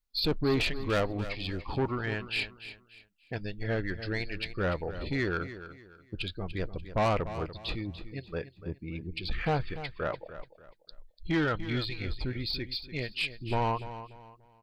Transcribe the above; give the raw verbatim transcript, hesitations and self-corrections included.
separation gravel, which is your quarter inch, and then you have your drainage gravel here, which is going to be at the bottom where the tube inlet will be, which is half inch gravel. Here I'm using a thirty-six inch long